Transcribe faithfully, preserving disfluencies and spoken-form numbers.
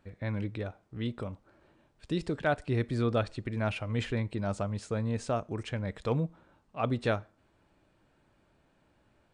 energia, výkon. V týchto krátkych epizódach ti prinášam myšlienky na zamyslenie sa určené k tomu, aby ťa